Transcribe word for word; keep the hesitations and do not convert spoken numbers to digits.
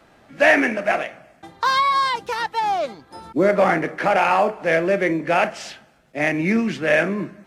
them in the belly. Aye, aye, Captain! We're going to cut out their living guts and use them